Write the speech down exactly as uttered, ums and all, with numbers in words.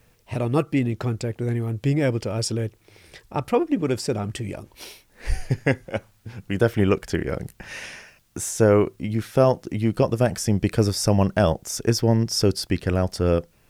had I not been in contact with anyone, being able to isolate, I probably would have said I'm too young. You definitely look too young. So you felt you got the vaccine because of someone else. Is one, so to speak, allowed to